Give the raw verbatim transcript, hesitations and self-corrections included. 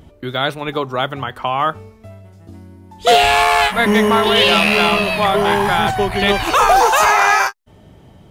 You guys want to go drive in my car? Yeah! Making my way downtown.